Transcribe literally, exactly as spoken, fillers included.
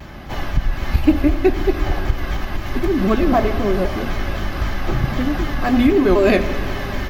भोले भाले को हो जाती है, नींद में हो गए।